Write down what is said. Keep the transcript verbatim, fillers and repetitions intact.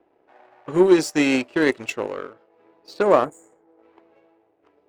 Who is the Kyria controller? Still us.